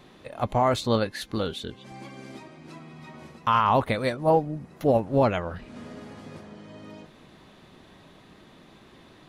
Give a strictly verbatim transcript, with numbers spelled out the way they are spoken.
a parcel of explosives. Ah, okay. Well, well whatever.